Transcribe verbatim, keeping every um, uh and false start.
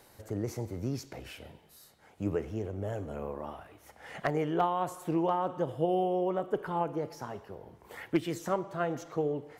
To listen to these patients, you will hear a murmur arise, and it lasts throughout the whole of the cardiac cycle, which is sometimes called